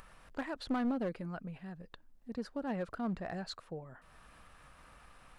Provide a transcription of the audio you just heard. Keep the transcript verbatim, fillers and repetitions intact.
Perhaps my mother can let me have it. It is what I have come to ask for."